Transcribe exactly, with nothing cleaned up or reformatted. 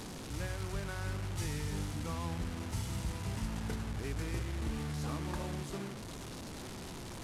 Then when I'm dead and gone, baby, some lonesome